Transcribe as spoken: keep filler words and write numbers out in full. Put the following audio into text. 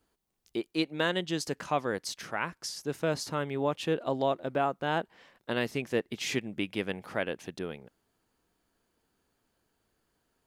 it, it manages to cover its tracks the first time you watch it a lot about that, and I think that it shouldn't be given credit for doing that.